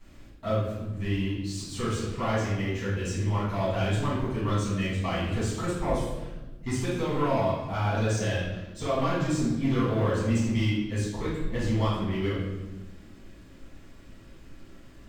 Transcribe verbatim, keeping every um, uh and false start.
of the sort of surprising nature of this, if you want to call it that. I just want to quickly run some names by you, because Chris Paul's, he's fifth overall, uh, as I said. So I want to do some either ors, and these can be as quick as you want them to be.